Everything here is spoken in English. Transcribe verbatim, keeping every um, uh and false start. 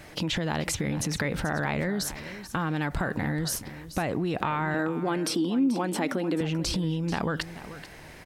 making sure that experience is great for our riders um, and our partners. But we are one team, one cycling division team that works